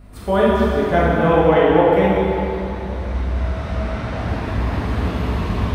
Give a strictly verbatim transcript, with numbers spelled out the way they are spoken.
Point, you kind of know where you're walking.